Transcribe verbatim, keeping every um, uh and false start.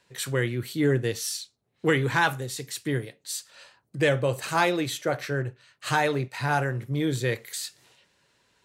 where you hear this, where you have this experience. They're both highly structured, highly patterned musics,